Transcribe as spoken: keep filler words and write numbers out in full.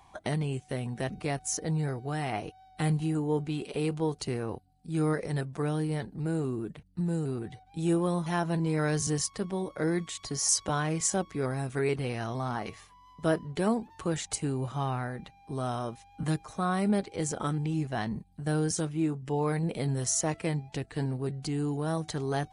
anything that gets in your way, and you will be able to. You're in a brilliant mood. Mood. You will have an irresistible urge to spice up your everyday life, but don't push too hard. Love. The climate is uneven. Those of you born in the second decan would do well to let